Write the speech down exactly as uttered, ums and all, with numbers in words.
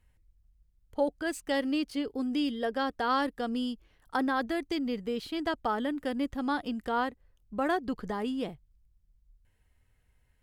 Focus करने च उं'दी लगातार कमी, अनादर ते निर्देशें दा पालन करने थमां इन्कार बड़ा दुखदाई ऐ।